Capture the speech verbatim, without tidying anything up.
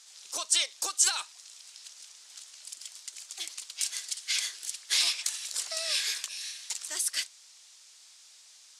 こっちこっちだ。助かった。